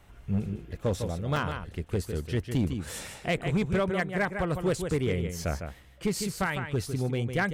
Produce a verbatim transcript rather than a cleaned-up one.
le cose vanno male, perché questo è oggettivo. Ecco, qui però mi aggrappo alla tua esperienza. Che si fa in questi momenti, anche